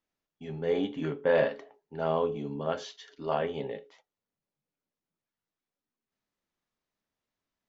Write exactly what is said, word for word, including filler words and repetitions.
You made your bed, now you must lie in it.